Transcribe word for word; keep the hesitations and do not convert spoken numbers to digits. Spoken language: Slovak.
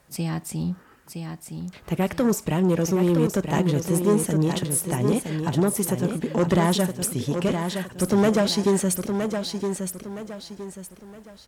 ciaci. Tak ak tomu správne rozumiem, je to tak, že cez deň sa niečo stane a v noci sa to akoby odráža v psychike a potom na ďalší deň zase